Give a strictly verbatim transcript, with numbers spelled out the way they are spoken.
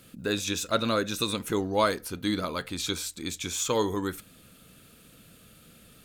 there's just, I don't know, it just doesn't feel right to do that. Like, it's just, it's just so horrific.